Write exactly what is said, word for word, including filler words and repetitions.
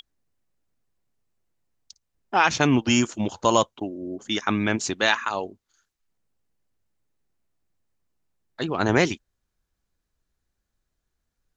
عشان نضيف ومختلط وفي حمام سباحة و... ايوه انا مالي.